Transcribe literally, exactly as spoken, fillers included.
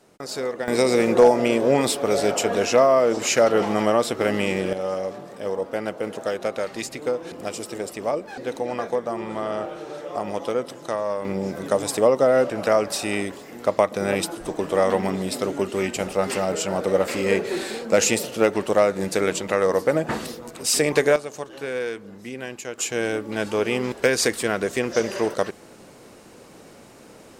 Se organizează din două mii unsprezece deja și are numeroase premii uh, europene pentru calitate artistică în acest festival. De comun acord am, uh, am hotărât ca, ca festivalul, care are printre alții ca parteneri Institutul Cultural Român, Ministerul Culturii, Centrul Național al Cinematografiei, dar și instituțiile culturale din țările centrale europene, se integrează foarte bine în ceea ce ne dorim pe secțiunea de film pentru